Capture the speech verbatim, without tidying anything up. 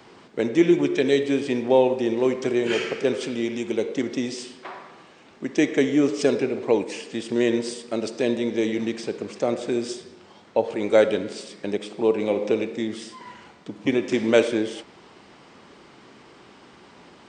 When dealing with teenagers involved in loitering or potentially illegal activities, we take a youth-centered approach. This means understanding their unique circumstances, offering guidance, and exploring alternatives to punitive measures